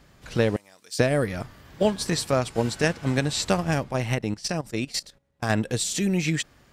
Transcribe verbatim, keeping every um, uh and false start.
clearing out this area. Once this first one's dead, I'm going to start out by heading southeast, and as soon as you